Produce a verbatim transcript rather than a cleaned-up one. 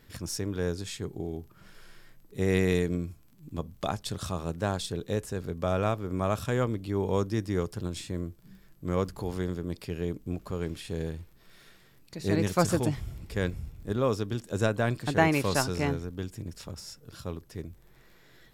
נכנסים לאיזשהו אה, מבט של חרדה, של עצב ובעלה, ובמהלך היום הגיעו עוד ידיעות על אנשים מאוד קרובים ומכירים, מוכרים ש... קשה לתפוס את זה. כן. לא, זה, בלתי, זה עדיין קשה עדיין לתפוס אפשר, את כן. זה, זה בלתי נתפס לחלוטין.